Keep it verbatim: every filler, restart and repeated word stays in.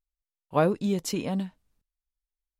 Røvirriterende